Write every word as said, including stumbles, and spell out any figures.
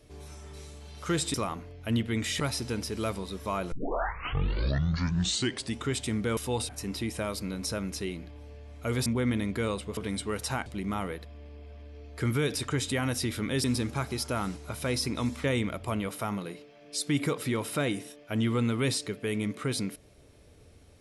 Christian Islam, and you bring unprecedented levels of violence. one hundred sixty Christian Bill forced in two thousand seventeen. Over some women and girls with buildings were attacked married. Convert to Christianity from Islam's in Pakistan are facing shame upon your family. Speak up for your faith and you run the risk of being imprisoned.